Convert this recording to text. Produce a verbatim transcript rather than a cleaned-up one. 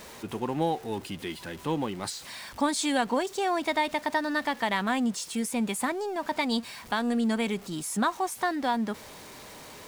というところも聞いていきたいと思います。今週はご意見をいただいた方の中から毎日抽選でさんにんの方に番組ノベルティスマホスタンド&